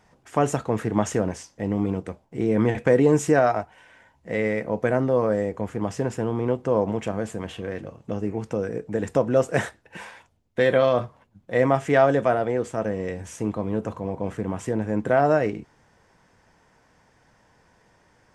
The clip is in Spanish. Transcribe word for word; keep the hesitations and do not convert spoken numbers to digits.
falsas confirmaciones en un minuto. Y en mi experiencia eh, operando eh, confirmaciones en un minuto, muchas veces me llevé lo- los disgustos de- del stop loss. Pero es más fiable para mí usar eh, cinco minutos como confirmaciones de entrada y